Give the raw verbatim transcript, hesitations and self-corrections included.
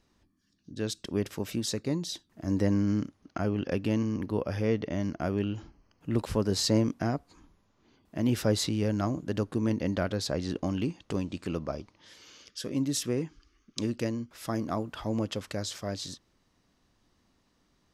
Just wait for a few seconds, and then I will again go ahead and I will look for the same app. And if I see here now, the document and data size is only twenty kilobyte. So in this way you can find out how much of cache files is